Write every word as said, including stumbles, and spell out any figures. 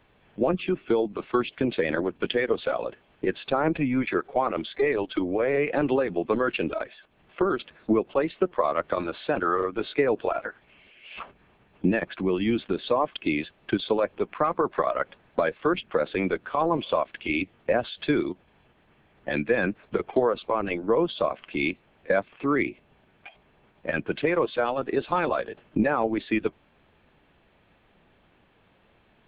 Once you've filled the first container with potato salad, it's time to use your quantum scale to weigh and label the merchandise. First, we'll place the product on the center of the scale platter. Next, we'll use the soft keys to select the proper product by first pressing the column soft key, S two, and then the corresponding row soft key, F three. And potato salad is highlighted. Now we see the